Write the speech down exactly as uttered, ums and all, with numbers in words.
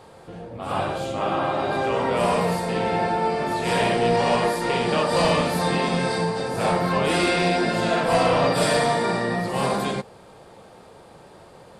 Marsz, marsz drogowski, z ziemi polskiej do Polski, za twoim przewodem złączy...